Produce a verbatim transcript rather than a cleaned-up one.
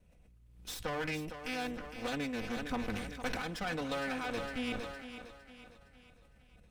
starting and running a good company. Like, I'm trying to learn how to be